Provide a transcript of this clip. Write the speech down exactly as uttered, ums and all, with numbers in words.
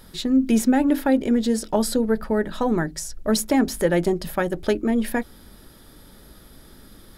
These magnified images also record hallmarks or stamps that identify the plate manufacturer.